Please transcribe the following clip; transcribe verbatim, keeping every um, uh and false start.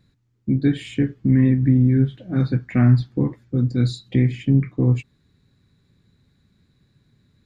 This ship may be used as a transport for the station coast.